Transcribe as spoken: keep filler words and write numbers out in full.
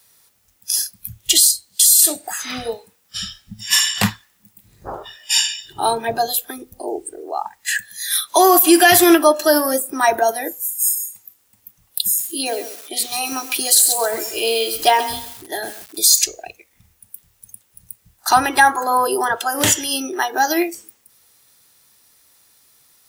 Just, just so cool. Oh, my brother's playing Overwatch. Oh, if you guys want to go play with my brother, here, his name on P S four is Danny the Destroyer. Comment down below you want to play with me and my brother.